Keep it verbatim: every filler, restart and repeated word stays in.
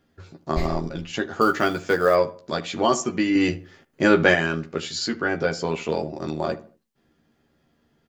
um, and tr- her trying to figure out, like, she wants to be in a band, but she's super antisocial and like